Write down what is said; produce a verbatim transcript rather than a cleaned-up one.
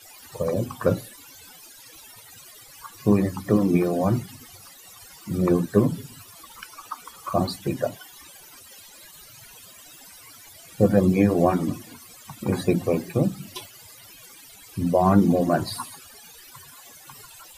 square plus two into mu one mu two cos theta. So the mu one is equal to bond moments